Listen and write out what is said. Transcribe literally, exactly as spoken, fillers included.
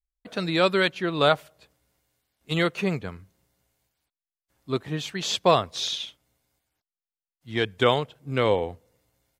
and the other at your left in your kingdom. Look at his response. You don't know